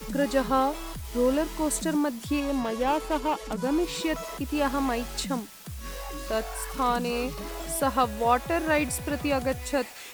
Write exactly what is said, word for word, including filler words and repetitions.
अग्रजः roller coaster मध्ये मया सह अगमिष्यत् इति अहम् ऐच्छम्। तत् स्थाने सः वाटर् रैड्स् प्रति अगच्छत्।